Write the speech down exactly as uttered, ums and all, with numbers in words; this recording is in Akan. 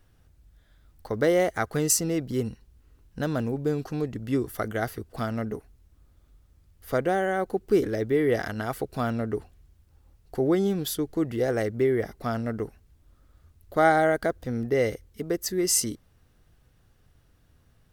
Kɔbɛyɛ akwansin ebien na ma no wo benkum do bio fa graphic kwan no do. Fa do ara kɔpue Liberia anafo kwan no do. Kɔ w'enyim so kɔdua Liberia kwan no do. Kɔ ara kapem dɛ ebetu esi